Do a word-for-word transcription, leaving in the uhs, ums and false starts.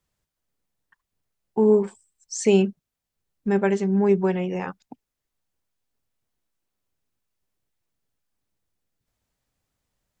Uf, sí, me parece muy buena idea.